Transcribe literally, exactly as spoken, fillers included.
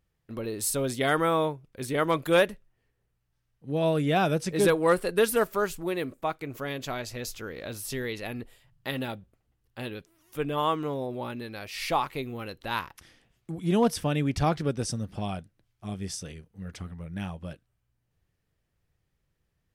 But is, so is Jarmo? Is Jarmo good? Well, yeah, that's a good... Is it worth it? This is their first win in fucking franchise history as a series, and and a, and a phenomenal one and a shocking one at that. You know what's funny? We talked about this on the pod, obviously, we're talking about it now, but